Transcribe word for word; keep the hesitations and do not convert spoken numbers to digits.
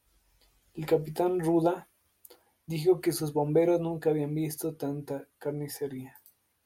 El capitán Ruda dijo que sus bomberos nunca habían visto tanta carnicería.